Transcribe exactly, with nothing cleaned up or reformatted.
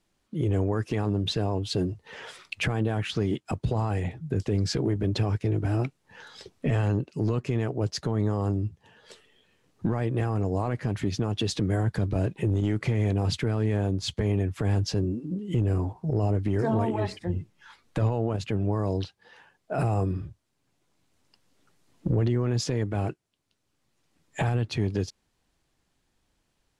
you know, working on themselves and trying to actually apply the things that we've been talking about, and looking at what's going on right now in a lot of countries, not just America, but in the U K and Australia and Spain and France and, you know, a lot of Europe, what used to be the whole Western world. Um, what do you want to say about attitude that's